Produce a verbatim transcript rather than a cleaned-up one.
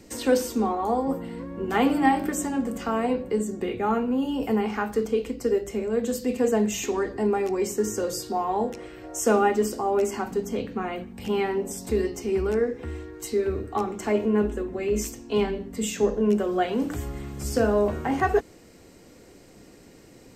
Extra small ninety-nine percent of the time is big on me, and I have to take it to the tailor just because I'm short and my waist is so small. So I just always have to take my pants to the tailor to um, tighten up the waist and to shorten the length. So I haven't